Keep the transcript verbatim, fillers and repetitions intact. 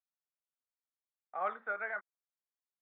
اه لسه راجع